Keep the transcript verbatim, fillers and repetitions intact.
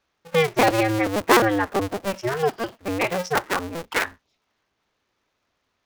Desde habían debutado en la competición los dos primeros afroamericanos.